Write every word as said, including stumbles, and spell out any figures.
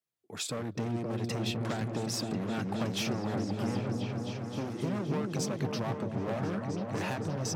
or start a daily meditation practice and you're not quite sure where to begin. Inner work is like a drop of water, and happiness